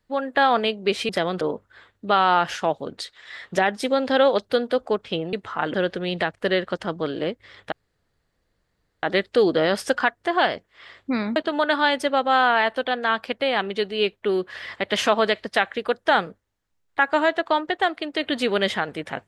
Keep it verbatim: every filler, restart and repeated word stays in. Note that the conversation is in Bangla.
জীবনটা অনেক বেশি যেমন তো বা সহজ, যার জীবন ধরো অত্যন্ত কঠিন ভালো, ধরো তুমি ডাক্তারের কথা বললে, তাদের তো উদয়স্ত খাটতে হয়। হুম। হয়তো মনে হয় যে বাবা এতটা না খেটে আমি যদি একটু একটা সহজ একটা চাকরি করতাম, টাকা হয়তো কম পেতাম কিন্তু একটু জীবনে শান্তি থাকতো।